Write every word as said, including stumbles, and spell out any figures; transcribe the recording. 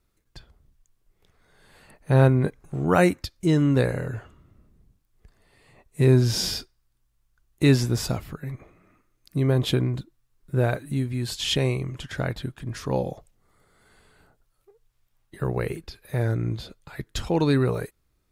And right in there is, is the suffering. You mentioned that you've used shame to try to control your weight, and I totally relate.